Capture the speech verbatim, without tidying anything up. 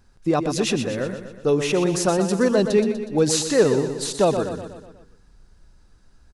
The opposition there, though showing signs of relenting, was still stubborn.